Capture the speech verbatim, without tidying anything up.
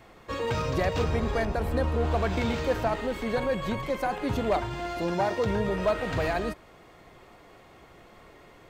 Jaipur pink panthers ने pro kabaddi league के सातवें सीजन में जीत के साथ की शुरुआत। सोमवार को यू मुंबा को बयालीस